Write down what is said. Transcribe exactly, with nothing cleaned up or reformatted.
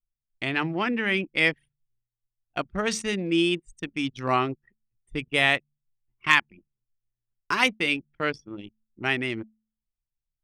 And I'm wondering if a person needs to be drunk to get happy. I think, personally, my name is